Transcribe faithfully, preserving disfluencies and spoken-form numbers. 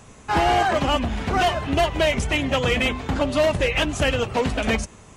From him, not, not Max Dean Delaney, comes off the inside of the post and makes